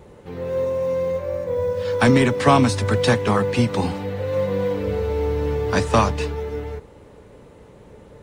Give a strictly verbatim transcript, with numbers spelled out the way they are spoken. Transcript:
I made a promise to protect our people. I thought